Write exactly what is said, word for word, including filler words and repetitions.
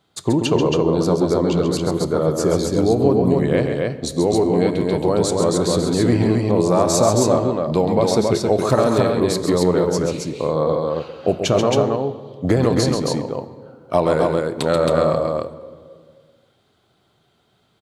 Kľúčové, lebo nezabúdame, že Ruská federácia zdôvodňuje, zdôvodňuje túto vojenskú agresiu nevyhnutnosť zásahu na Donbase pri ochrane rusky hovoriacich občanov genocídou. Ale